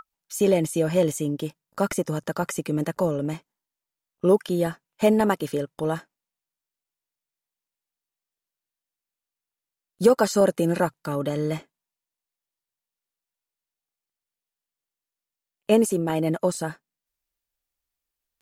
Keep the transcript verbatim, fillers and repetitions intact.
Silensio Helsinki, kaksituhattakaksikymmentäkolme. Lukija Henna Mäki-Filppula. Joka sortin rakkaudelle. Ensimmäinen osa.